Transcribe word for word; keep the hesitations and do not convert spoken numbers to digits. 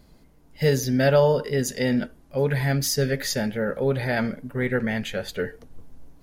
His medal is in Oldham Civic Centre, Oldham, Greater Manchester.